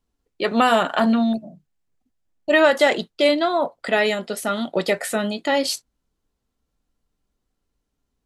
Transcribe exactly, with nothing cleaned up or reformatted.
いや、まあ、あの、それはじゃあ一定のクライアントさん、お客さんに対して、